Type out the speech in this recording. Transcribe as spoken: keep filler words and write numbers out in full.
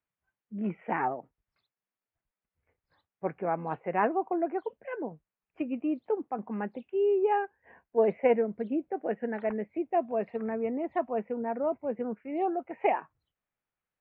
guisado. Porque vamos a hacer algo con lo que compramos. Chiquitito, un pan con mantequilla, puede ser un pollito, puede ser una carnecita, puede ser una vienesa, puede ser un arroz, puede ser un fideo, lo que sea.